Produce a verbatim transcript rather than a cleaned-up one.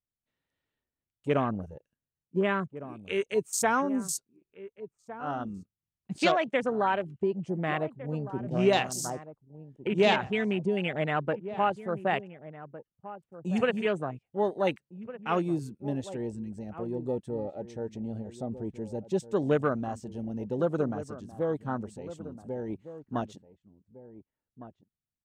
Get on with it. Yeah. Get on with it. It, it sounds... Yeah. It, it sounds... Um, I feel so, like there's a lot of big dramatic like winking going yes. on. Like, you yeah. can't hear me doing it right now, but yeah, pause for effect. Right now, but pause for effect. What it feels like. Well, like, I'll use ministry as an example. You'll go to a, a church and you'll hear some preachers that just deliver a message, and when they deliver their message, it's very conversational. It's very much... much